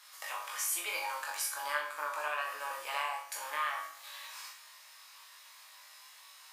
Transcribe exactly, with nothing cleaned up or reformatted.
Però possibile che non capisco neanche una parola del loro dialetto, non è?